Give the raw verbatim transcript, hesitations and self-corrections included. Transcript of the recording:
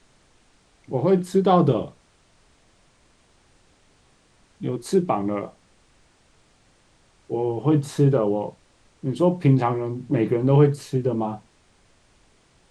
我会知道的。有翅膀的，我会吃的。我，你说平常人每个人都会吃的吗？